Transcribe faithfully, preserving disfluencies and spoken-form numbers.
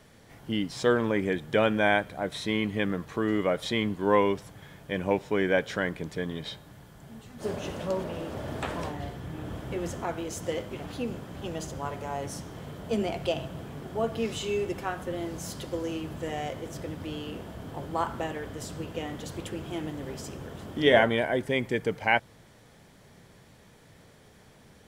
He certainly has done that. I've seen him improve. I've seen growth, and hopefully that trend continues. In terms of Jacoby, uh, it was obvious that you know he he missed a lot of guys in that game. What gives you the confidence to believe that it's going to be a lot better this weekend, just between him and the receivers? Yeah, I mean, I think that the pass